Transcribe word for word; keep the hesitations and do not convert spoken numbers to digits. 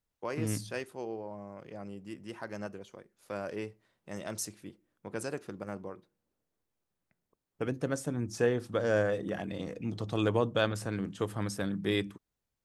كويس، مم. شايفه يعني دي دي حاجة نادرة شوية، فايه يعني امسك فيه. وكذلك في البنات برضه. طب انت مثلا شايف بقى يعني متطلبات بقى مثلا اللي بنشوفها مثلا البيت